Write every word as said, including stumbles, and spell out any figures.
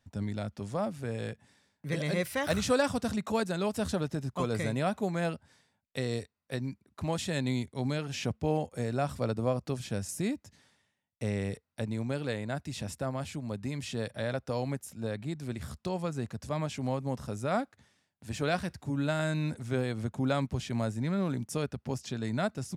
את המילה הטובה, ו... ולהפך? אני, אני שולח אותך לקרוא את זה, אני לא רוצה עכשיו לתת את כל okay. הזה, אני רק אומר, אה, אני, כמו שאני אומר שפו אה, לך ועל הדבר הטוב שעשית, אה, אני אומר לעינתי שעשתה משהו מדהים, שהיה לה את האומץ להגיד ולכתוב על זה, היא כתבה משהו מאוד מאוד חזק, ושולח את כולן ו- וכולם פה שמאזינים לנו למצוא את הפוסט של עינת, תעשו